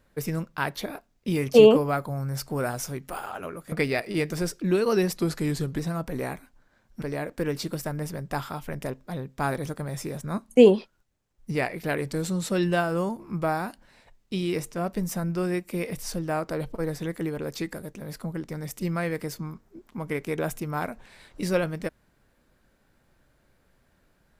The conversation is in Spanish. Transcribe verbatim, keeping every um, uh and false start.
tiene un hacha y el chico ¿Sí? va con un escudazo y pa, lo bloquea. Ok, ya. Y entonces, luego de esto es que ellos empiezan a pelear, pelear, pero el chico está en desventaja frente al, al padre, es lo que me decías, ¿no? Sí. Ya, y claro, entonces un soldado va y estaba pensando de que este soldado tal vez podría ser el que libera a la chica, que tal vez como que le tiene una estima y ve que es un, como que le quiere lastimar y solamente